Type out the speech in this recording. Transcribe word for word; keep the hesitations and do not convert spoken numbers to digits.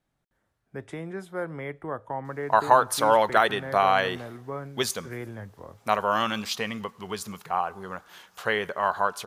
The changes were made to accommodate our hearts are all guided by wisdom, not of our own understanding, but the wisdom of God. We want to pray that our hearts are